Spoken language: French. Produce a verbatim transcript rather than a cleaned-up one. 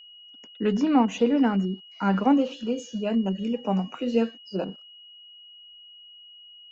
Le dimanche et le lundi, un grand défilé sillonne la ville pendant plusieurs heures.